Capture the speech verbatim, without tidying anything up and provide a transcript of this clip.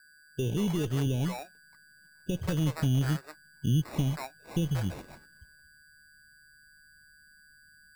Rue de Rouen, quatre-vingt-quinze, huit cents, Cergy.